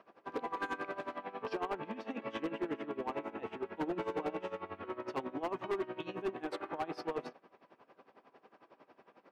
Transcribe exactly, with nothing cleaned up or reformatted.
John, you take Ginger as your wife, as your own flesh, to love her even as Christ loves